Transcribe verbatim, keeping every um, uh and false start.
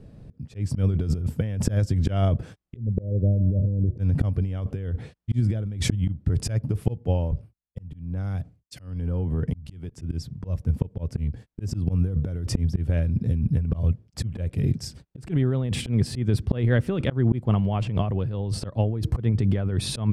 Chase Miller does a fantastic job getting the ball around your hand within the company out there. You just got to make sure you protect the football and do not turn it over and give it to this Bluffton football team. This is one of their better teams they've had in, in, in about two decades. It's going to be really interesting to see this play here. I feel like every week when I'm watching Ottawa Hills, they're always putting together some